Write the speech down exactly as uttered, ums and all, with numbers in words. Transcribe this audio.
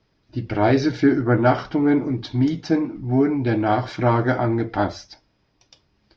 Die Preise für Übernachtungen und Mieten wurden der Nachfrage angepasst.